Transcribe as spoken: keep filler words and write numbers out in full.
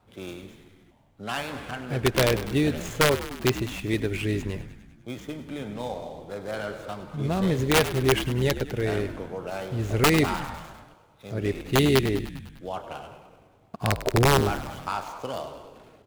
обитает девятьсот тысяч видов жизни. Нам известны лишь некоторые из рыб, рептилий, акул.